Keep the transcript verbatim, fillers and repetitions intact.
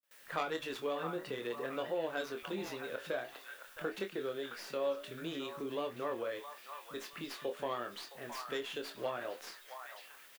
Cottage is well imitated, and the whole has a pleasing effect, particularly so to me who love Norway, its peaceful farms and spacious wilds.